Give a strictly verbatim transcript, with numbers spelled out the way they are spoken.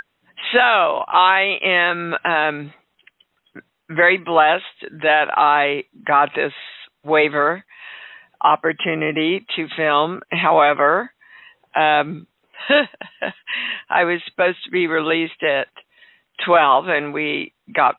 So I am um, very blessed that I got this waiver opportunity to film. However, um, I was supposed to be released at twelve, and we got